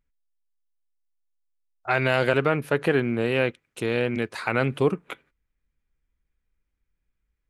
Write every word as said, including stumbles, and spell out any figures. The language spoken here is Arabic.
انا غالبا فاكر ان هي كانت حنان ترك.